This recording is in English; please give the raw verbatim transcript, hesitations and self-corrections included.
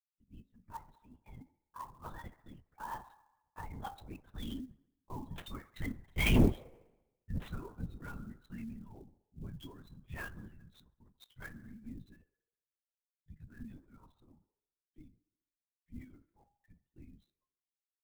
be some privacy and unethically class. I love to reclaim old historic things. And so it's rather reclaiming old wood doors and chandeliers and so forth, to try to reuse it. Because I knew it would also be beautiful, could please